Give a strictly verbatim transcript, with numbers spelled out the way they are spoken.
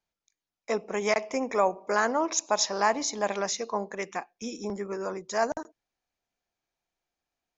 El projecte inclou plànols parcel·laris i la relació concreta i individualitzada.